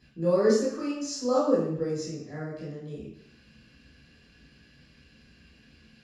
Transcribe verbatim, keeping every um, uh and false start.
Nor is the Queen slow in embracing Eric and Enid.